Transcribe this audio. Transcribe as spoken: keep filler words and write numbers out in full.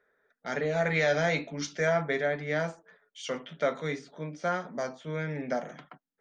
Harrigarria da ikustea berariaz sortutako hizkuntza batzuen indarra.